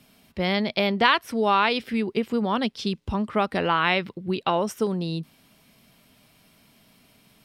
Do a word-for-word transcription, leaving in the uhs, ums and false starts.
And that's why if we if we want to keep punk rock alive, we also need